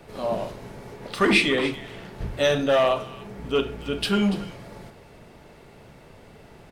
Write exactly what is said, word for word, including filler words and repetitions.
uh, appreciate. And uh, the the two